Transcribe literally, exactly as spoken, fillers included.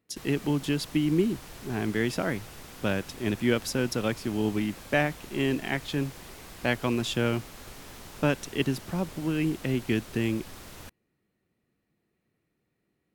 it will just be me. I'm very sorry. But in a few episodes, Alexia will be back in action, back on the show. But it is probably a good thing